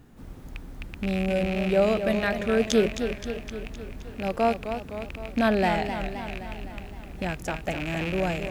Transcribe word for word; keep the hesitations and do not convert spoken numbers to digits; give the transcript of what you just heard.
มีเงินเยอะเป็นนักธุรกิจแล้วก็นั่นแหละอยากจับแต่งงานด้วย